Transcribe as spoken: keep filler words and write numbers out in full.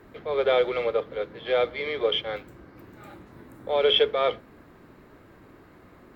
اتفاق درگونه مداخلات جوی می باشند. بارش برف